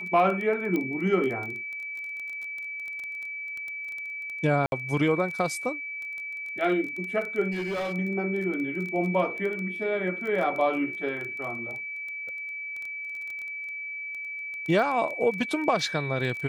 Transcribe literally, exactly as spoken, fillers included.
bazı yerleri vuruyor yani. Ya vuruyordan kastın? Yani uçak gönderiyor, bilmem ne gönderiyor, bomba atıyor, bir şeyler yapıyor ya bazı ülkeler şu anda. Ya o bütün başkanlar yapıyor.